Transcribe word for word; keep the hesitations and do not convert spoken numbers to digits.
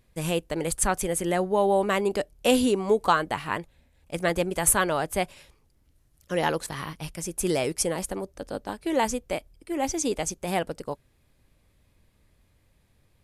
se heittäminen. Sitten sä oot siinä silleen, wow, wow, mä en niin kuin ehin mukaan tähän, että mä en tiedä mitä sanoa. Että se oli aluksi vähän ehkä sitten silleen yksinäistä, mutta tota, kyllä, sitten, kyllä se siitä sitten helpotti koko